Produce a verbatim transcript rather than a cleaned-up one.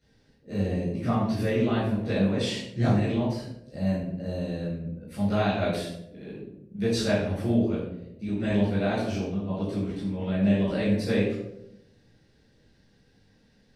Uh, die kwamen op tv live op de N O S ja. in Nederland. En uh, van daaruit uh, wedstrijden gaan volgen die op Nederland werden uitgezonden. We hadden toen, toen alleen Nederland één en twee.